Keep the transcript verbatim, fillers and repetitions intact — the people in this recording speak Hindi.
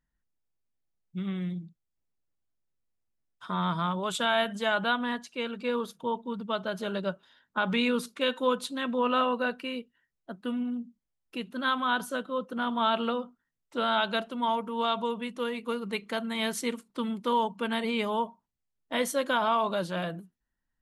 हम्म। हाँ हाँ, वो शायद ज्यादा मैच खेल के उसको खुद पता चलेगा। अभी उसके कोच ने बोला होगा कि तुम कितना मार सको उतना मार लो, तो अगर तुम आउट हुआ वो भी तो ही कोई दिक्कत नहीं है, सिर्फ तुम तो ओपनर ही हो, ऐसे कहा होगा शायद।